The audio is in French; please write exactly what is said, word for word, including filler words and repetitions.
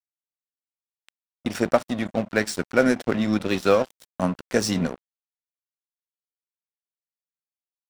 Il fait partie du complexe Planet Hollywood Resort and Casino.